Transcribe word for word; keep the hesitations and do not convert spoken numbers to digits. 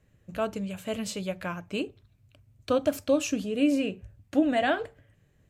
ότι ενδιαφέρεσαι για κάτι, τότε αυτό σου γυρίζει boomerang